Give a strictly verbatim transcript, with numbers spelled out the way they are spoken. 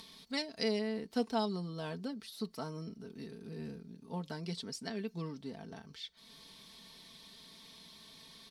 Ve e, Tatavlalılar da sultanın e, e, oradan geçmesinden öyle gurur duyarlarmış.